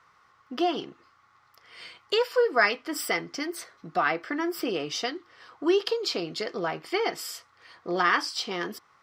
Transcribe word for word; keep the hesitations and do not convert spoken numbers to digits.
Game. If we write the sentence by pronunciation, we can change it like this. Last chance